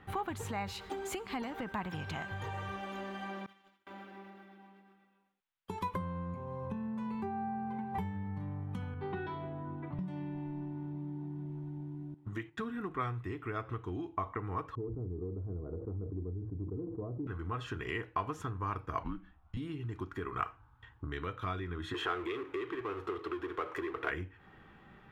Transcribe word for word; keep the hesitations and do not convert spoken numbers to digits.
forward slash Sinhala web අඩවියට. වික්ටෝරියානු ප්‍රාන්තයේ ක්‍රියාත්මක වූ අක්‍රමවත් හෝදා නිරෝධන වැඩසටහන පිළිබඳව සිදු කළ ස්වාධීන විමර්ශනයේ අවසන් වාර්තාව ඊයේ නිකුත් කෙරුණා. මෙම කාලීන විශේෂාංගයෙන් ඒ පිළිබඳ තොරතුරු ඉදිරිපත් කිරීමටයි